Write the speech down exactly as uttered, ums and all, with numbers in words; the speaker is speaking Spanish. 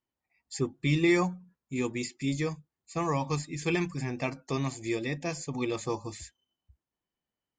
Su píleo y obispillo son rojos y suelen presentar tonos violetas sobre los ojos.